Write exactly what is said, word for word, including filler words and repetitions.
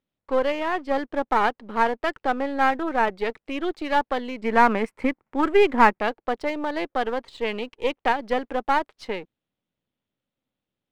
कोरैयार जलप्रपात भारतक तमिलनाडु राज्यक तिरुचिरापल्ली जिलामे स्थित पूर्वी घाटक पचईमलई पर्वत श्रेणीक एकटा जलप्रपात छै।